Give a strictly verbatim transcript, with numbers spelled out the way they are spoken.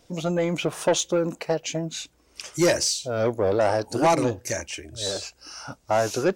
Was the names of Foster and Catchings? Yes. Uh, well, I had written Waddle Catchings. Yes, I had written